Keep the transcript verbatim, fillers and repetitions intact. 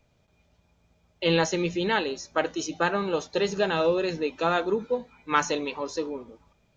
En las semifinales participaron los tres ganadores de cada grupo más el mejor segundo.